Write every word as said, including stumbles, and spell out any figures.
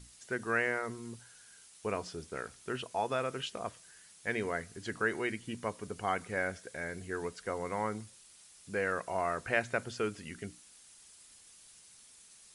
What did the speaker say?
Instagram. What else is there? There's all that other stuff. Anyway, it's a great way to keep up with the podcast and hear what's going on. There are past episodes that you can